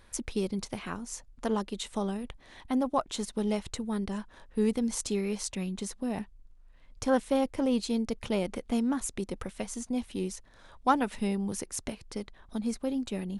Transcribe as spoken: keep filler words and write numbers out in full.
appeared into the house, the luggage followed, and the watchers were left to wonder who the mysterious strangers were, till a fair collegian declared that they must be the professor's nephews, one of whom was expected on his wedding journey.